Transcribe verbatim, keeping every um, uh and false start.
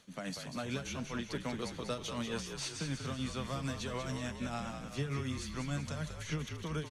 Państwo, najlepszą polityką gospodarczą jest zsynchronizowane działanie na wielu instrumentach, wśród których